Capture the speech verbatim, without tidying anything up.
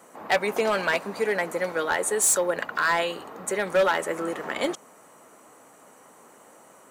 everything on my computer and I didn't realize this. So when I didn't realize, I deleted my intro.